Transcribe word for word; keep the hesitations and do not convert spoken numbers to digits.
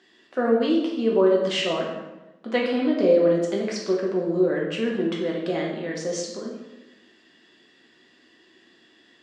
For a week he avoided the shore, but there came a day when its inexplicable lure drew him to it again irresistibly.